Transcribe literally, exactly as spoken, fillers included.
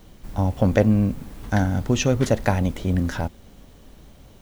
อ๋อผมเป็นผู้ช่วยผู้จัดการอีกทีหนึ่งครับ